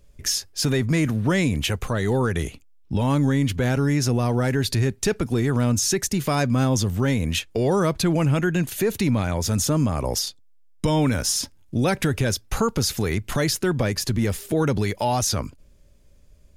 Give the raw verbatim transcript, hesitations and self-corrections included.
So they've made range a priority. Long-range batteries allow riders to hit typically around sixty-five miles of range or up to one hundred fifty miles on some models. Bonus, Lectric has purposefully priced their bikes to be affordably awesome.